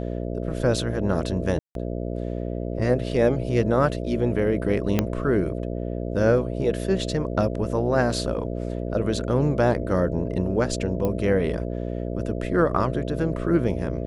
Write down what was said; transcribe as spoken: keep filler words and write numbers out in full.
the professor had not invented, and him he had not even very greatly improved, though he had fished him up with a lasso out of his own back garden in western Bulgaria, with the pure object of improving him,